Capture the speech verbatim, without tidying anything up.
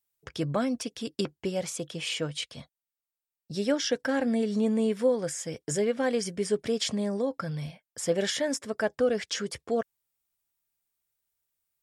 бантики и персики-щечки. Ее шикарные льняные волосы завивались в безупречные локоны, совершенство которых чуть пор...